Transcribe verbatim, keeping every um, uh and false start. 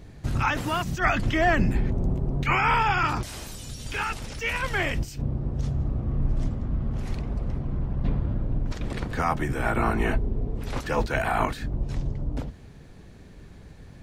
I've lost her again! Ah! God damn it! Copy that, Anya. Delta out.